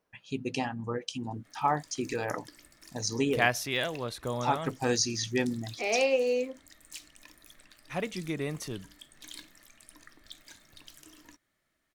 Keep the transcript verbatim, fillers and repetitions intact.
he began working on Party Girl as Leo, Cassia, what's going Parker on? Posey's roommate. Hey. How did you get into